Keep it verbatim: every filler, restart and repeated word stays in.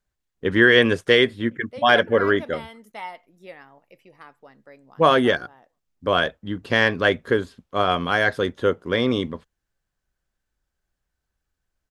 If you're in the States, you can they fly to Puerto Rico. Recommend that, you know, if you have one, bring one. Well, yeah, but, but you can, like, because um, I actually took Lainey before.